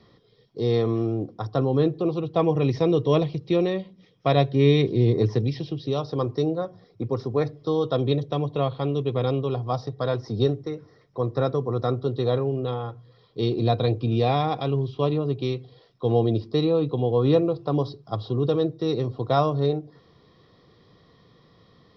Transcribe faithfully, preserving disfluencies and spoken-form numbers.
Eh, hasta el momento nosotros estamos realizando todas las gestiones para que eh, el servicio subsidiado se mantenga y, por supuesto, también estamos trabajando y preparando las bases para el siguiente contrato, por lo tanto, entregar una, eh, la tranquilidad a los usuarios de que como ministerio y como gobierno estamos absolutamente enfocados en